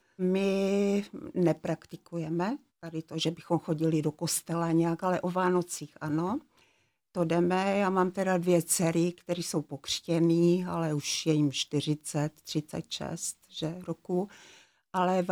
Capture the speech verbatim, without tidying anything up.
My nepraktikujeme tady to, že bychom chodili do kostela nějak, ale o Vánocích ano. To jdeme, já mám teda dvě dcery, které jsou pokřtěný, ale už je jim čtyřicet, třicet šest že, roku, ale